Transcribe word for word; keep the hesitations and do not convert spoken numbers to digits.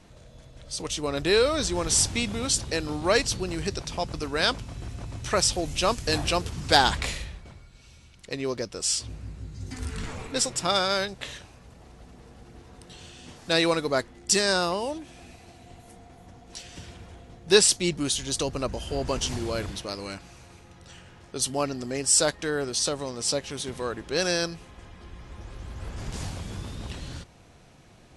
So what you want to do is you want to speed boost, and right when you hit the top of the ramp, press hold jump and jump back. And you will get this. Missile tank. Now you want to go back down. This speed booster just opened up a whole bunch of new items, by the way. There's one in the main sector, there's several in the sectors we've already been in.